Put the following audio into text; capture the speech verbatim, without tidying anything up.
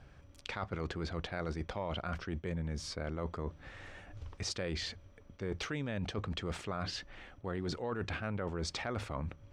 capital to his hotel as he thought after he'd been in his uh, local estate. The three men took him to a flat where he was ordered to hand over his telephone